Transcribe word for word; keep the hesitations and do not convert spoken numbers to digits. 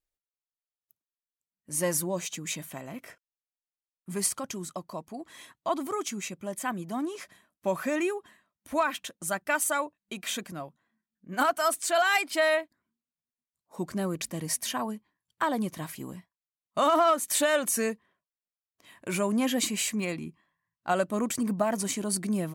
Zezłościł się Felek, wyskoczył z okopu, odwrócił się plecami do nich, pochylił, płaszcz zakasał i krzyknął: No to strzelajcie! Huknęły cztery strzały, ale nie trafiły. O, strzelcy! Żołnierze się śmieli, ale porucznik bardzo się rozgniewał.